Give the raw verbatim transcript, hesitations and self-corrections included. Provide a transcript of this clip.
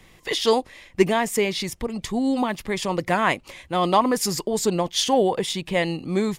Official, the guy says she's putting too much pressure on the guy. Now, Anonymous is also not sure if she can move